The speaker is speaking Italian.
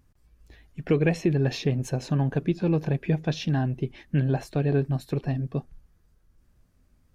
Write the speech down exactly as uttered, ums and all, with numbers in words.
I progressi della scienza sono un capitolo tra i più affascinanti nella storia del nostro tempo.